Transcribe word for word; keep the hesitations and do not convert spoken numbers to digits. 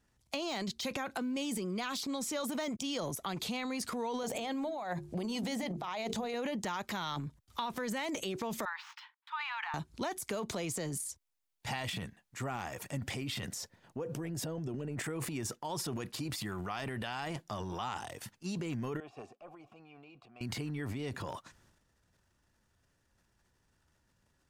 And check out amazing national sales event deals on Camrys, Corollas, and more when you visit buy a toyota dot com. Offers end April first. Toyota, let's go places. Passion, drive, and patience. What brings home the winning trophy is also what keeps your ride or die alive. eBay Motors has everything you need to maintain your vehicle.